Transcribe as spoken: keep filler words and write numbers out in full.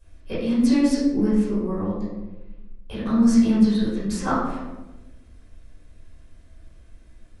It answers with the world. It almost answers with himself.